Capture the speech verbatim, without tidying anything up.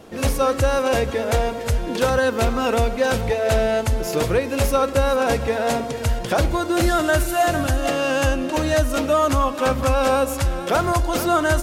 دل ساتوكم جاره و مرا گف کن صبری دل ساتوکم خلق و دنیا لسر من بوی زندان و قفص غم و قصان